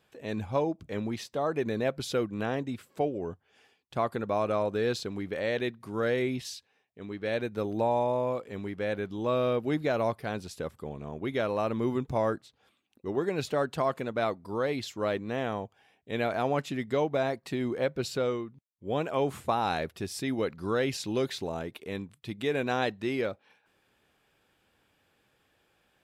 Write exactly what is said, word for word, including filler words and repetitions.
and hope, and we started in episode ninety-four talking about all this, and we've added grace, and we've added the law, and we've added love. We've got all kinds of stuff going on. We got a lot of moving parts, but we're going to start talking about grace right now, and I, I want you to go back to episode one oh five to see what grace looks like and to get an idea.